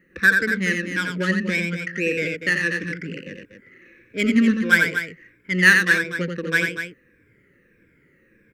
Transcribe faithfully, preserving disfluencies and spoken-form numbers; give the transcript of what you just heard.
apart from him, not one thing created that has been created. In him was life, and that life was the light